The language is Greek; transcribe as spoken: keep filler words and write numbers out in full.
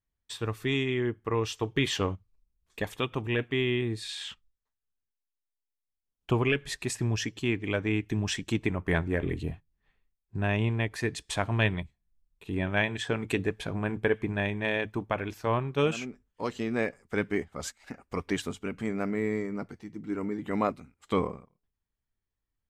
στροφή προς το πίσω. Και αυτό το βλέπεις, το βλέπεις και στη μουσική, δηλαδή τη μουσική την οποία διάλεγε. Να είναι, ξέρεις, ψαγμένη. Και για να είναι σώνη και ψαγμένη πρέπει να είναι του παρελθόντος. Να μην, όχι, είναι, πρέπει, βασικά, πρωτίστως πρέπει να μην απαιτεί την πληρωμή δικαιωμάτων. Αυτό